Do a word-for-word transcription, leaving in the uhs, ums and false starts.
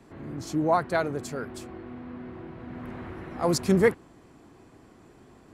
And she walked out of the church. I was convicted.